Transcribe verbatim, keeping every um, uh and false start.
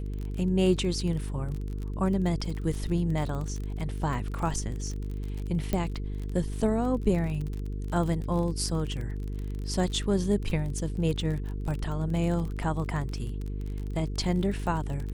a major's uniform ornamented with three medals and five crosses. In fact, the thorough bearing of an old soldier. Such was the appearance of Major Bartolomeo Cavalcanti, that tender father